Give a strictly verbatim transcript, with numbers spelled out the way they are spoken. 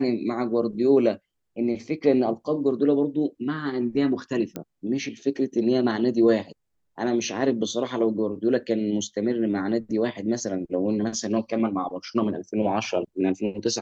مع جوارديولا ان الفكره ان القاب جوارديولا برضو مع انديه مختلفه، مش الفكره ان هي مع نادي واحد. انا مش عارف بصراحه لو جوارديولا كان مستمر مع نادي واحد، مثلا لو ان مثلا هو كمل مع برشلونه من ألفين وعشرة من ألفين وتسعة